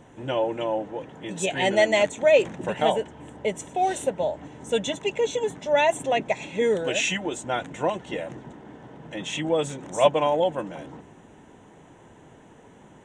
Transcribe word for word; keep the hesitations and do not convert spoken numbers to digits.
No, no. What, yeah, and then that's rape. For because it's, it's forcible. So just because she was dressed like a hero. But she was not drunk yet. And she wasn't rubbing all over men.